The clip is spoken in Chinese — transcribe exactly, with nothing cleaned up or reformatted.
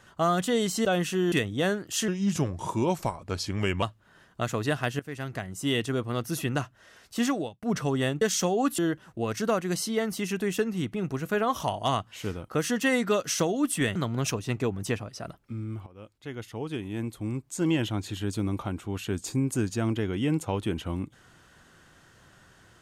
啊，这些但是卷烟是一种合法的行为吗？啊，首先还是非常感谢这位朋友咨询的。其实我不抽烟，这手指我知道这个吸烟其实对身体并不是非常好啊。是的。可是这个手卷能不能首先给我们介绍一下呢？嗯，好的。这个手卷烟从字面上其实就能看出是亲自将这个烟草卷成。